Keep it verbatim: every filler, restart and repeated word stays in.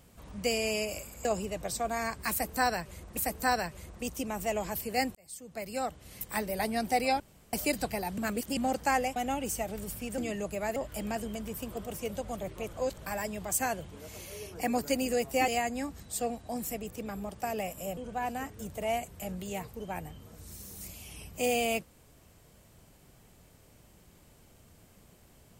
de y de personas afectadas, afectadas, víctimas de los accidentes, superior al del año anterior. Es cierto que las mismas víctimas mortales menor y se ha reducido en lo que va de, en más de un veinticinco por ciento con respecto al año pasado. Hemos tenido este año, son once víctimas mortales en urbanas y tres en vías urbanas. Eh,